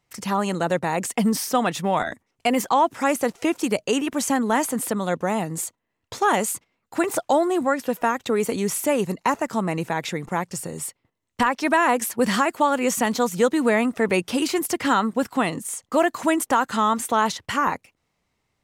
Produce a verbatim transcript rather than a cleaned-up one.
Italian leather bags, and so much more. And is all priced at fifty to eighty percent less than similar brands. Plus, Quince only works with factories that use safe and ethical manufacturing practices. Pack your bags with high-quality essentials you'll be wearing for vacations to come with Quince. Go to quince dot com slash pack